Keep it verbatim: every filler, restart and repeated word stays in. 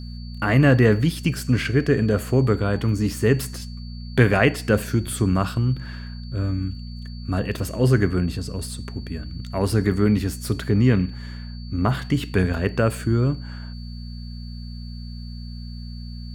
einer der wichtigsten Schritte in der Vorbereitung, sich selbst bereit dafür zu machen, ähm, mal etwas Außergewöhnliches auszuprobieren, Außergewöhnliches zu trainieren. Mach dich bereit dafür,